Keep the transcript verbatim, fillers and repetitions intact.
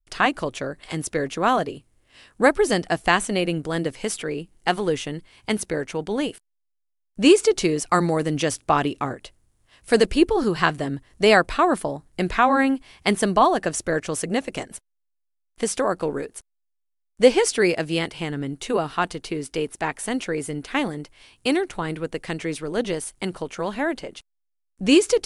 Thai culture, and spirituality, represent a fascinating blend of history, evolution, and spiritual belief. These tattoos are more than just body art. For the people who have them, they are powerful, empowering, and symbolic of spiritual significance. Historical roots. The history of Viet Hanam Tua Ha tattoos dates back centuries in Thailand, intertwined with the country's religious and cultural heritage. These tattoos